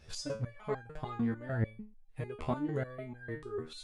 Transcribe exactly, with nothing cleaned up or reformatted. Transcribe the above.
have set my heart upon your marrying, and upon your marrying Mary Bruce.